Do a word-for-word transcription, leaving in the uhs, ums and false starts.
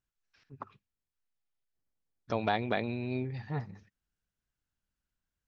Còn bạn bạn